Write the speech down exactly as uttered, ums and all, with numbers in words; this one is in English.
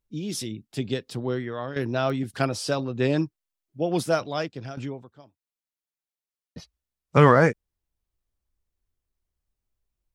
easy to get to where you are, and now you've kind of settled in. What was that like, and how did you overcome? All right.